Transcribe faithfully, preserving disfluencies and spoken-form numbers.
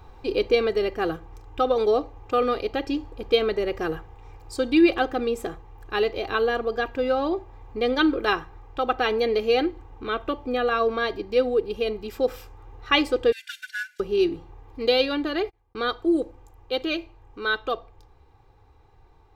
e temedere kala toɓo ngo tolno e tati e temedere kala so diwi alkamisa alet e allarba gartoyowo nde ganduɗa toɓata ñande hen ma top ñalawmaji dewoji hen di fof hay so tawi toɓata ko heewi nde yontere ma ɓuuɓ ete ma top